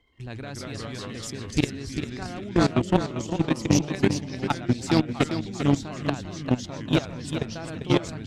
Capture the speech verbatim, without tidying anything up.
La gracia de ser fieles de cada uno de nosotros, hombres y mujeres, a la misión que nos ha dado y a respetar a todos